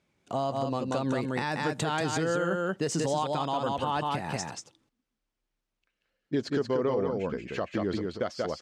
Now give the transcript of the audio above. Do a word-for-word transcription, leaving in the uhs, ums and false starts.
of the Montgomery, Montgomery Advertiser. Advertiser. This is the Locked On Auburn, Auburn podcast. podcast. It's Kubota Orange Day. Shop the year's best